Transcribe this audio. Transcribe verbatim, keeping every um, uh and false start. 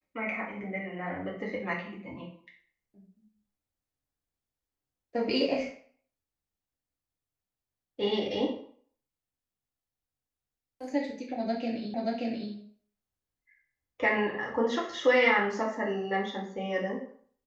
معاك حق جدا، انا بتفق معاكي جدا يعني. طب ايه اخر ايه ايه. مسلسل شفتيه في رمضان كان ايه رمضان كان ايه؟ كان كنت شفت شوية عن مسلسل لام شمسية ده.